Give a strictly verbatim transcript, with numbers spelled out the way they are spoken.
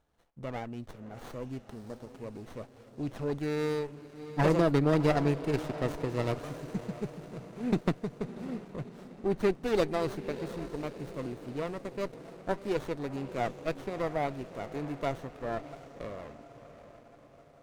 de már nincsen messze, Egyiptom Batokóabúsa. Úgyhogy... Ahogy Nabi mondja, amíg térséghez közelebb. Úgyhogy tényleg nagyon szépen köszönjük a megtisztelő figyelmeteket. Aki esetleg inkább actionra vágyik, tehát indításokra,